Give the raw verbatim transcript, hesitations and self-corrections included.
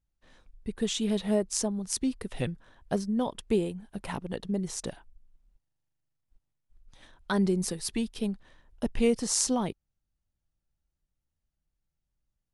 because she had heard someone speak of him as not being a cabinet minister, and in so speaking appear to slight